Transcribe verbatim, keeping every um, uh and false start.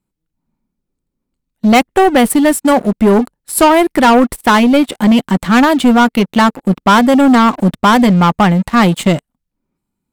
લેક્ટોબેસિલસનો ઉપયોગ સોયરક્રાઉટ, સાઇલેજ અને અથાણાં જેવા કેટલાક ઉત્પાદનોના ઉત્પાદનમાં પણ થાય છે.